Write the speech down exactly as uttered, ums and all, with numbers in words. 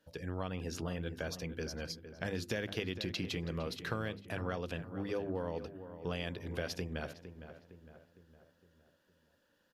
in running his land investing business and is dedicated to teaching the most current and relevant real-world land investing method.